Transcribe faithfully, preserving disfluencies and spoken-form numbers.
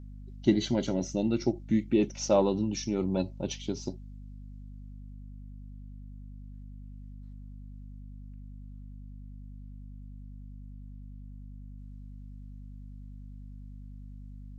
gelişim aşamasından da çok büyük bir etki sağladığını düşünüyorum ben açıkçası.